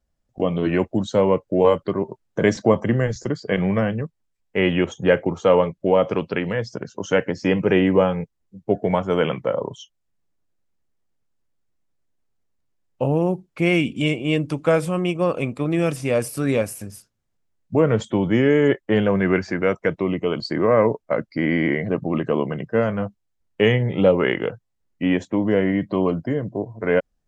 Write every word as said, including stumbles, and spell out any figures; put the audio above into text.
Cuando yo cursaba cuatro, tres cuatrimestres en un año, ellos ya cursaban cuatro trimestres, o sea que siempre iban un poco más adelantados. Ok, y, y en tu caso, amigo, ¿en qué universidad estudiaste? Bueno, estudié en la Universidad Católica del Cibao, aquí en República Dominicana, en La Vega, y estuve ahí todo el tiempo.